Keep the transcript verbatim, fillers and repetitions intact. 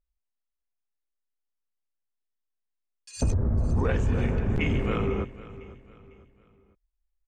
Resident Evil.